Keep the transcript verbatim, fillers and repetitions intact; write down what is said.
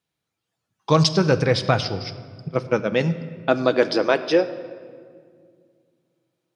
Consta de tres passos: refredament, emmagatzematge...